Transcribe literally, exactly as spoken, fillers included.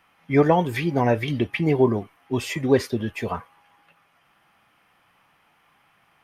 Yolande vit dans la ville de Pinerolo, au sud-ouest de Turin.